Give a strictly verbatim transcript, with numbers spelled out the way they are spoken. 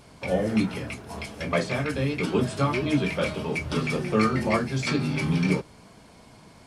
all weekend. And by Saturday, the Woodstock Music Festival was the third largest city in New York.